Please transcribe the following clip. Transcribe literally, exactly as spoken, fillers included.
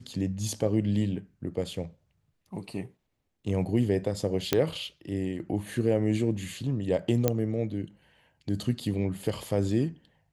qu'il ait disparu de l'île, le patient. Ok. Et en gros, il va être à sa recherche. Et au fur et à mesure du film, il y a énormément de, de trucs qui vont le faire phaser.